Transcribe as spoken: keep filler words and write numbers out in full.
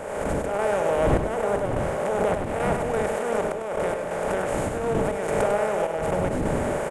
dialogue, not like we're like halfway through the book and there's still these dialogues, but we